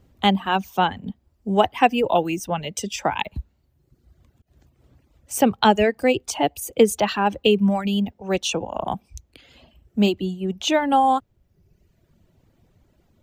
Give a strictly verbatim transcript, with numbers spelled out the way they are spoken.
and have fun. What have you always wanted to try? Some other great tips is to have a morning ritual. Maybe you journal,